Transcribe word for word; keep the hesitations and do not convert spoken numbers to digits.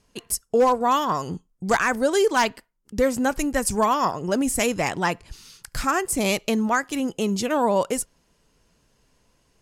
right or wrong. I really like, there's nothing that's wrong. Let me say that. Like, content and marketing in general is